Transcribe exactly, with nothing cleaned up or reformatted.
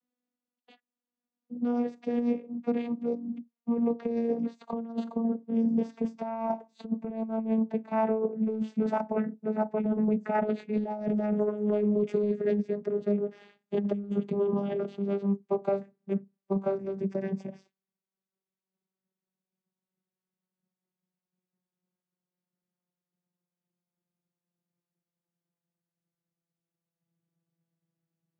No es que, por ejemplo, por lo que desconozco es que está supremamente caro los, los Apple, los Apple son muy caros y la verdad no, no hay mucha diferencia entre los, entre los últimos modelos, o sea, son pocas, pocas las diferencias.